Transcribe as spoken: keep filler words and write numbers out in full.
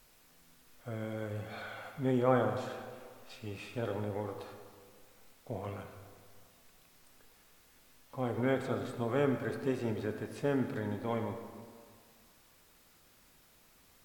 meie ajas siis järgmine kord kohale. kahekümne üheksandast novembrist esimese detsembrini toimub